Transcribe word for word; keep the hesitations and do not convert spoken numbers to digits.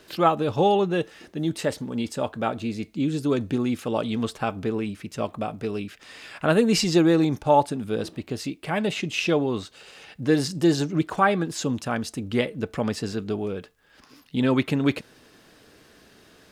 throughout the whole of the, the New Testament, when you talk about Jesus, he uses the word belief a lot. You must have belief. You talk about belief. And I think this is a really important verse because it kind of should show us there's there's requirements sometimes to get the promises of the word. You know, we can... we can